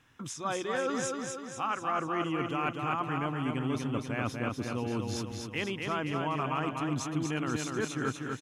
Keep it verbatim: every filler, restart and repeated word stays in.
Website is hot rod radio dot com. Remember, you can listen to past episodes anytime you want on iTunes, TuneIn, or Stitcher.